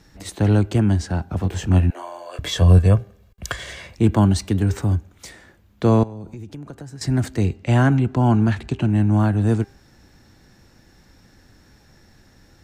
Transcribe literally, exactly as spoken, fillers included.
Της το λέω και μέσα από το σημερινό επεισόδιο. Λοιπόν, να συγκεντρωθώ. Το... Η δική μου κατάσταση είναι αυτή. Εάν λοιπόν μέχρι και τον Ιανουάριο δεν